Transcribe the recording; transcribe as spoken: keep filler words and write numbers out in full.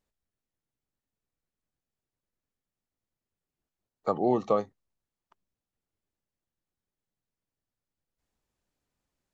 طب قول طيب.